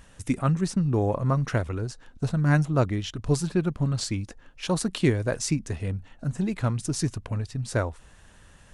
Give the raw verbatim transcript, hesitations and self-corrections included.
It's the unwritten law among travellers that a man's luggage deposited upon a seat shall secure that seat to him until he comes to sit upon it himself.